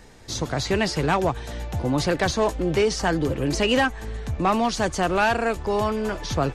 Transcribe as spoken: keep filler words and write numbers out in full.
ocasiones el agua, como es el caso de Salduero. Enseguida vamos a charlar con su alcalde.